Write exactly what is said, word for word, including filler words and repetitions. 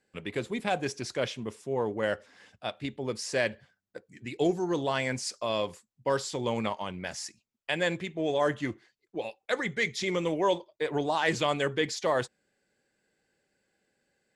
Because we've had this discussion before where uh, people have said the over-reliance of Barcelona on Messi. And then people will argue, well, every big team in the world, it relies on their big stars.